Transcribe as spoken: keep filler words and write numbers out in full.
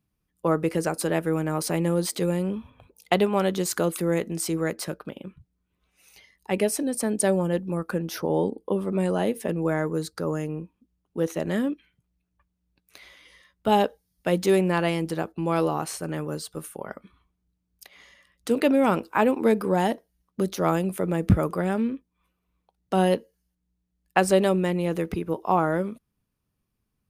or because that's what everyone else I know is doing. I didn't want to just go through it and see where it took me. I guess in a sense I wanted more control over my life and where I was going within it. But by doing that, I ended up more lost than I was before. Don't get me wrong, I don't regret withdrawing from my program, but as I know many other people are,